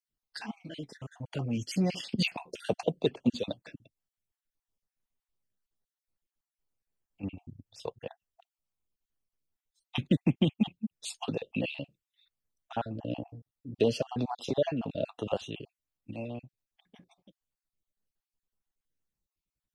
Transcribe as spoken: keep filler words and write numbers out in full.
考えてるのも多分いちねん以上かかってたんじゃないかな。うん、そうだよ。そうだよね。あの、電車乗り間違えるのも後だし、ね。